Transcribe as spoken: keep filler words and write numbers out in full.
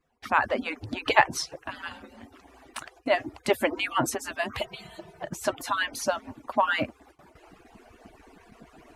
fact that you, you get um, you know, different nuances of opinion, sometimes some quite